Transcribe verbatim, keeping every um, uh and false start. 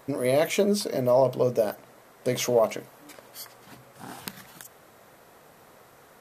reactions, and I'll upload that. Thanks for watching.